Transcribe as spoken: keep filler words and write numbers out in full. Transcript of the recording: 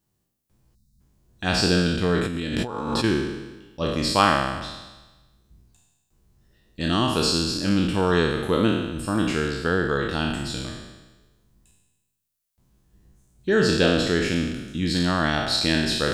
Asset inventory can be important too, like these firearms. In offices, inventory of equipment and furniture is very, very time-consuming. Here's a demonstration using our app, Scan to Spreadsheet.